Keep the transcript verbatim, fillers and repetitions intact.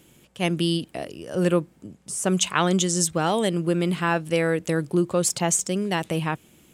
can be a little some challenges as well. And women have their, their glucose testing that they have